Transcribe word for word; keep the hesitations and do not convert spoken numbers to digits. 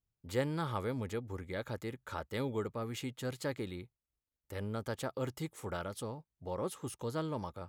जेन्ना हांवें म्हज्या भुरग्याखातीर खातें उगडपाविशीं चर्चा केली तेन्ना ताच्या अर्थीक फुडाराचो बरोच हुसको जाल्लो म्हाका.